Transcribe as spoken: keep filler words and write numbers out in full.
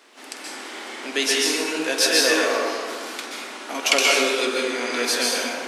And basically, that's it. Uh, I'll try to do a little bit more on this.